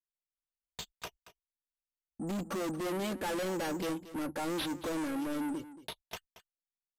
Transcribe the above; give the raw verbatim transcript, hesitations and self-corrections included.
Biko denye kalenda gị maka nzukọ na Mọnde.